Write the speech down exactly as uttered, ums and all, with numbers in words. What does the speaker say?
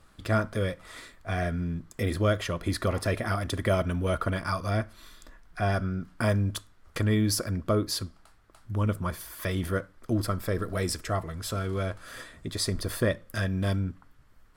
he can't do it um, in his workshop. He's got to take it out into the garden and work on it out there. Um, and canoes and boats are one of my favourite, all-time favourite ways of travelling. So uh, it just seemed to fit. And um,